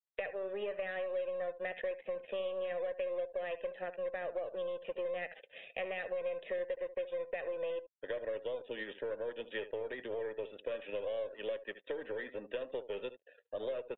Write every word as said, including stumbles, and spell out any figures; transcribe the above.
that we're reevaluating those metrics and seeing, you know, what they look like and talking about what we need to do next, and that went into the decisions that we made. The governor has also used her emergency authority to order the suspension of all elective surgeries and dental visits unless it's